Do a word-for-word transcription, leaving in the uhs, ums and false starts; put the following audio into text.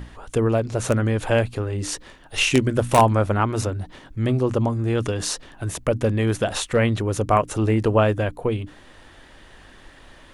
the relentless enemy of Hercules, assuming the form of an Amazon, mingled among the others and spread the news that a stranger was about to lead away their queen.